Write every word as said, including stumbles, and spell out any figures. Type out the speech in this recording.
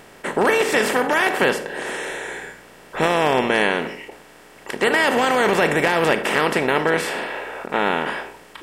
Reese's for breakfast. Oh, man. Didn't I have one where it was like the guy was like counting numbers? Uh,